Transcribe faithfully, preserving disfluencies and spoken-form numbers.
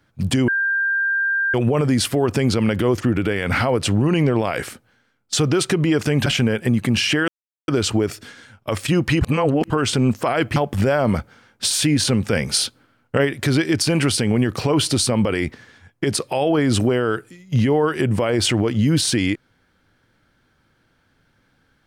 do one of these four things I'm going to go through today and how it's ruining their life. So this could be a thing passionate, and you can share this with a few people, no one person, five people, help them see some things, right? Because it's interesting when you're close to somebody, it's always where your advice or what you see